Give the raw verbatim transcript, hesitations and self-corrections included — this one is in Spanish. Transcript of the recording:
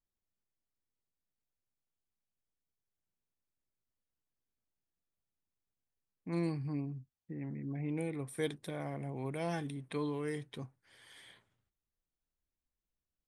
Ujú. Sí, me imagino de la oferta laboral y todo esto.